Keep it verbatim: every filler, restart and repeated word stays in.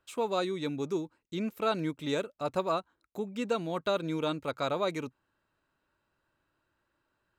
ಪಾರ್ಶ್ವವಾಯು ಎಂಬುದು ಇನ್ಫ್ರಾನ್ಯೂಕ್ಲಿಯರ್ ಅಥವಾ ಕುಗ್ಗಿದ ಮೋಟಾರ್ ನ್ಯೂರಾನ್ ಪ್ರಕಾರವಾಗಿರುತ್ತದೆ.